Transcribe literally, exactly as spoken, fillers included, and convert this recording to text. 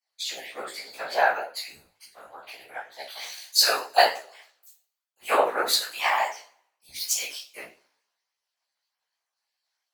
stretch protein comes out about two, two point one kilograms. So at the overdose that we had, you used to take